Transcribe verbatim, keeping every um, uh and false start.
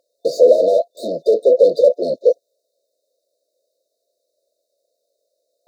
que se llama Quinteto Contrapunto.